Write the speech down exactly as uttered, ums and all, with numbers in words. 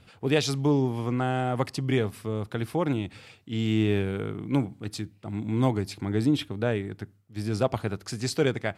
Вот я сейчас был в, на, в октябре в, в Калифорнии, и ну, эти, там много этих магазинчиков, да, и это везде запах этот. Кстати, история такая.